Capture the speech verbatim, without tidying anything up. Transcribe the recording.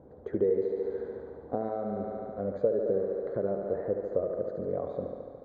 two days. Um, I'm excited to cut out the headstock. That's going to be awesome.